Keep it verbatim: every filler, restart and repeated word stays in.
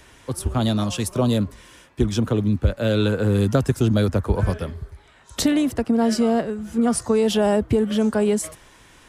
odsłuchania na naszej stronie pielgrzymka lubin kropka p l dla tych, którzy mają taką ochotę. Czyli w takim razie wnioskuję, że pielgrzymka jest